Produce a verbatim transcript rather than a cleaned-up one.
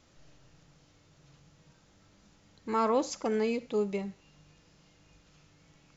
морозко на ютубе